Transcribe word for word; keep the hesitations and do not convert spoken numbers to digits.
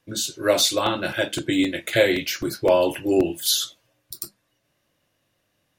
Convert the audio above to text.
Ruslana had to be in a cage with wild wolves.